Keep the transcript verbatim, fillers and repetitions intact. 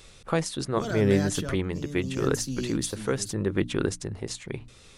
Christ was not merely the supreme individualist, but he was the first individualist in history.